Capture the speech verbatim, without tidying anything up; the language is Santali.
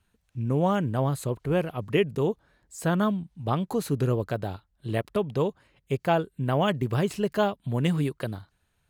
ᱱᱚᱶᱟ ᱱᱟᱣᱟ ᱥᱳᱯᱴᱳᱭᱟᱨ ᱟᱯᱰᱮᱴ ᱫᱚ ᱥᱟᱱᱟᱢ ᱵᱟᱝ ᱠᱚ ᱥᱩᱫᱷᱨᱟᱹᱣ ᱟᱠᱟᱫᱟ ᱾ ᱞᱮᱯᱴᱚᱯ ᱫᱚ ᱮᱠᱟᱞ ᱱᱟᱣᱟ ᱰᱤᱵᱷᱟᱭᱤᱥ ᱞᱮᱠᱟ ᱢᱚᱱᱮ ᱦᱩᱭᱩᱜ ᱠᱟᱱᱟ !